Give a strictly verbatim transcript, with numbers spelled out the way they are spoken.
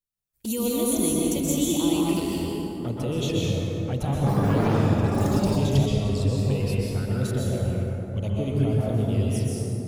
You're listening to T I P. On today's show, I talk about how today's challenges you'll face with finding a startup, what equity crowdfunding is,